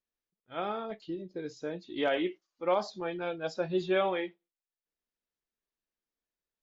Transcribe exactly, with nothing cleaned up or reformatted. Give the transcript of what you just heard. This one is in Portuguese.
Ah, que interessante. E aí, próximo aí na- nessa região, hein?